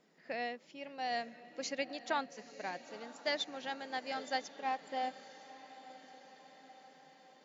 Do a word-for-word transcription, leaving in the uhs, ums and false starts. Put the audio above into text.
firmy pośredniczących w pracy, więc też możemy nawiązać pracę